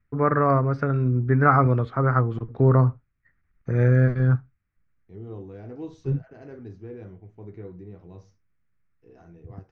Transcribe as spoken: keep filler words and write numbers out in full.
بره مثلا بنلعب انا واصحابي حجز الكوره. آه، جميل والله. يعني بص، انا انا بالنسبه لي لما اكون فاضي كده والدنيا خلاص، يعني واحد